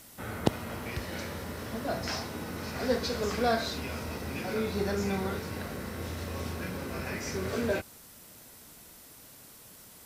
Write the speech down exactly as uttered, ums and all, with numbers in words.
خلاص هذا تشغل فلاش يجي ذا المنور